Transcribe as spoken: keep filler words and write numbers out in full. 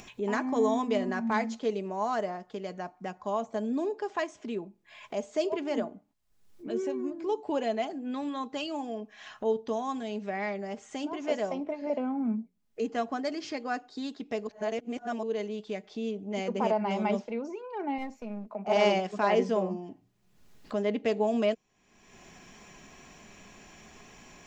E na ah. Colômbia, na parte que ele mora, que ele é da, da costa, nunca faz frio. É sempre verão. Isso é muito loucura, né? Não, não tem um outono, inverno, é sempre Nossa, verão. É sempre verão. Então, quando ele chegou aqui, que pegou a mesma altura ali que aqui, né? O Paraná repente, é mais friozinho, né? Assim, comparado é, com faz um... Quando ele pegou um menos